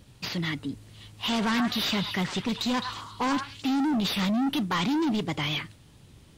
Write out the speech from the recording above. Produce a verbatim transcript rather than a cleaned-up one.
सुना दी, हैवान की शर्त का जिक्र किया और तीनों निशानियों के बारे में भी बताया।